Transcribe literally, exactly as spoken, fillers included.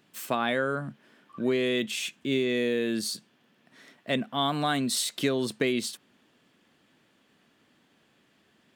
Fire, which is an online skills-based